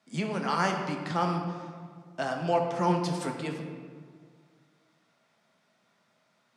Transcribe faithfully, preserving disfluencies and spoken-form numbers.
you and I become uh, more prone to forgive